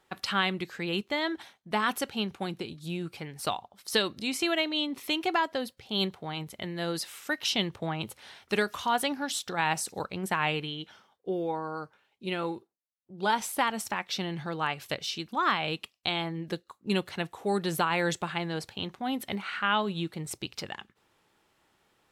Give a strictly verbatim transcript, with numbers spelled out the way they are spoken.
have time to create them, that's a pain point that you can solve. So do you see what I mean? Think about those pain points and those friction points that are causing her stress or anxiety or, you know, less satisfaction in her life that she'd like, and the, you know, kind of core desires behind those pain points and how you can speak to them.